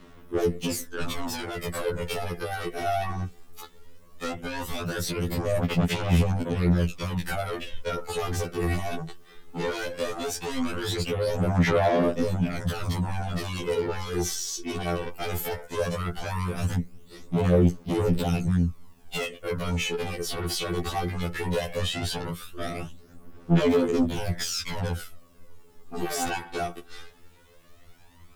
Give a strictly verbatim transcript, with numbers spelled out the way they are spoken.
like just in terms of like a code mechanic, like um, I thought that's really cool. I'm confusion really like end code that plugs at the end. But in this game, it was just a random draw, and in continuity, it was, you know, it affect the other player. I think, you know, you had gotten hit a bunch, and it sort of started clogging up your deck as you sort of, uh, negative impacts kind of stacked up.